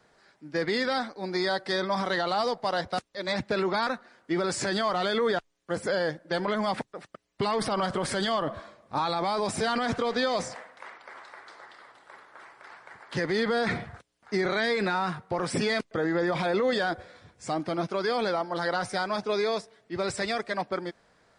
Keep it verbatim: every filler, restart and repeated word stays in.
de vida, un día que Él nos ha regalado para estar en este lugar. Viva el Señor, aleluya. Pues, eh, démosle un aplauso a nuestro Señor. Alabado sea nuestro Dios, que vive y reina por siempre. Vive Dios, aleluya. Santo nuestro Dios, le damos las gracias a nuestro Dios. Viva el Señor que nos permite